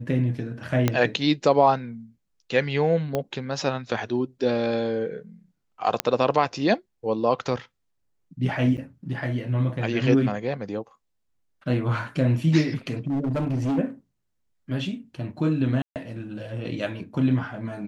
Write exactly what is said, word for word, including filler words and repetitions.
تاني كده، تخيل كده. اكيد طبعا. كام يوم؟ ممكن مثلا في حدود آه، على تلات اربع ايام ولا اكتر. دي حقيقة، دي حقيقة ان هم كانوا اي بيعملوا خدمه، انا ايه. جامد يابا. ايوه، كان في كان في نظام جزيرة. ماشي، كان كل ما ال... يعني كل ما, ح- ما